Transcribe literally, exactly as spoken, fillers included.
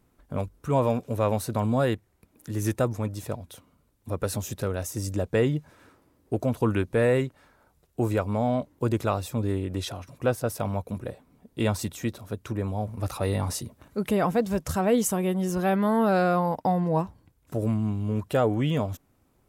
Donc plus on va, on va avancer dans le mois et les étapes vont être différentes. On va passer ensuite à la saisie de la paye, au contrôle de paye, au virement, aux déclarations des, des charges. Donc là, ça, c'est un mois complet. Et ainsi de suite. En fait, tous les mois, on va travailler ainsi. Ok, en fait, votre travail, il s'organise vraiment euh, en, en mois ? Pour mon cas, oui. En,